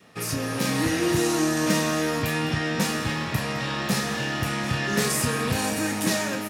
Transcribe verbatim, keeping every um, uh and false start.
Listen, I forget